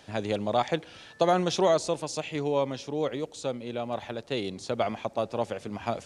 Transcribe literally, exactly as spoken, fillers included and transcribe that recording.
هذه المراحل. طبعا مشروع الصرف الصحي هو مشروع يقسم إلى مرحلتين، سبع محطات رفع في